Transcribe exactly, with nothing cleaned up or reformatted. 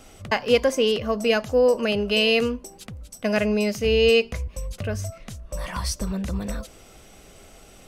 Nah, itu sih hobi aku, main game, dengerin musik, terus ngeroast teman-teman aku.